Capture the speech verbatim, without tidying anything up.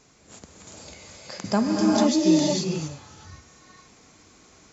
когда мой день рождения?